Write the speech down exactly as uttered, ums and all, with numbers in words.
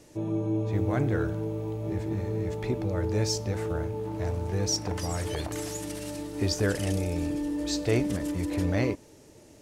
Do you wonder if, if people are this different and this divided, is there any statement you can make?